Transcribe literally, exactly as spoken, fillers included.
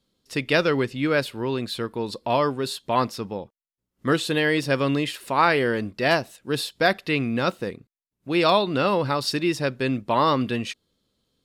together with U S ruling circles, are responsible. Mercenaries have unleashed fire and death, respecting nothing. We all know how cities have been bombed and sh-